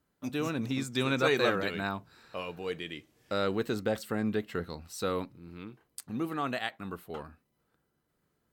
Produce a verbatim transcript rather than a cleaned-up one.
I'm doing, and he's doing it up there right doing. now. Oh, boy, did he. Uh, with his best friend, Dick Trickle. So, mm-hmm. moving on to act number four.